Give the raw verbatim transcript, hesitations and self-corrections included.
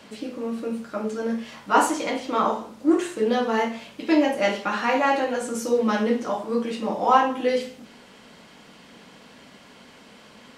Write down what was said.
vier Komma fünf Gramm drin, was ich endlich mal auch gut finde, weil ich bin ganz ehrlich, bei Highlightern ist es so, man nimmt auch wirklich mal ordentlich.